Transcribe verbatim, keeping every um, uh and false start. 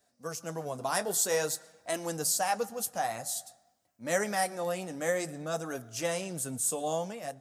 Verse number one, the Bible says, "And when the Sabbath was past, Mary Magdalene and Mary the mother of James and Salome had